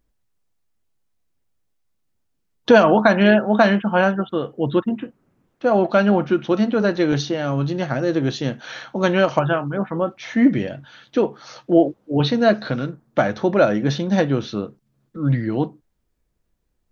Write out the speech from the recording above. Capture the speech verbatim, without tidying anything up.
对啊，我感觉我感觉就好像就是我昨天就，对啊，我感觉我就昨天就在这个线，我今天还在这个线，我感觉好像没有什么区别。就我我现在可能摆脱不了一个心态，就是旅游